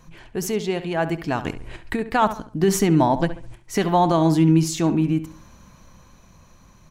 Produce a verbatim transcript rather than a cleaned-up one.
Le C G R I a déclaré que quatre de ses membres servant dans une mission militaire